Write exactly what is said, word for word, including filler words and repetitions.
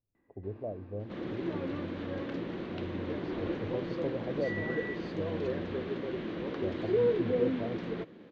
وبيطلع إيفان. يعني اشتغلت في كذا حاجة قبل كده، بس آه، يعني حاسس ممكن يكون اتعمل